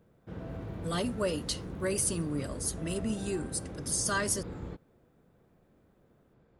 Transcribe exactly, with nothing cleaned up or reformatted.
Lightweight racing wheels may be used, but the sizes